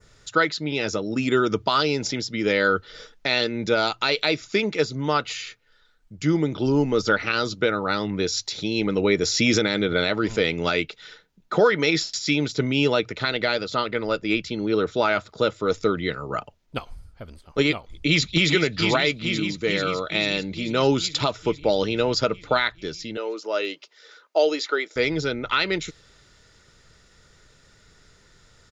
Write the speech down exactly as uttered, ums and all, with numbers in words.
strikes me as a leader. The buy-in seems to be there. And uh, I, I think as much doom and gloom as there has been around this team and the way the season ended and everything, like Corey Mace seems to me like the kind of guy that's not going to let the eighteen-wheeler fly off the cliff for a third year in a row. No, heavens no. Like it, no. He's he's going to drag he's, you he's, there, he's, he's, and he's, he knows he's, tough he's, football. He knows how to practice. He knows like all these great things, and I'm interested.